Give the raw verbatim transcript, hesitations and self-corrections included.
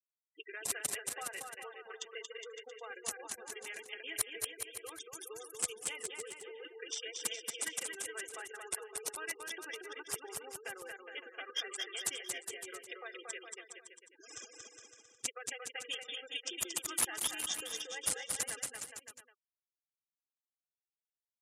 Миграция пары, которая прочитает пары, например, если дождь, меня любой кричащий, начинает называть пары, чтобы ребенок вспомнил второе. Это хорошее занятие для тренировки памяти. Департамент опеки и детей сообщает, что человек